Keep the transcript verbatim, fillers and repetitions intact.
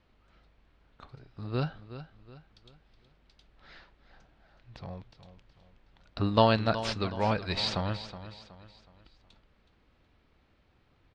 The Don't align that to the right this time.